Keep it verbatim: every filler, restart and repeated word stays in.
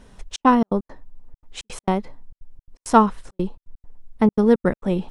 "Child," she said, softly and deliberately,